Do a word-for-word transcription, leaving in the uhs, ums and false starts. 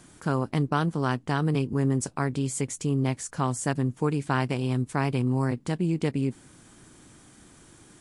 Ko and Bonvalot dominate women's R D sixteen. Next call seven forty-five a m Friday. More at w w w